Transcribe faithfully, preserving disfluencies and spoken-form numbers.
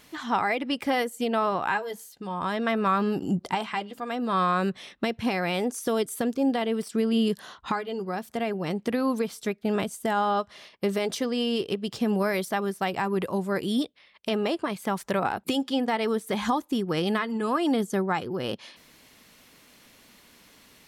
hard because, you know, I was small and my mom, I hid it from my mom, my parents. So it's something that it was really hard and rough that I went through, restricting myself. Eventually, it became worse. I was like, I would overeat and make myself throw up, thinking that it was the healthy way, not knowing it's the right way.